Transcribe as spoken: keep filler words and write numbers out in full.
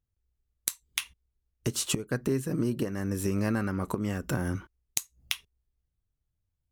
Ekicweka teezami igana nizingana na makumi ataano.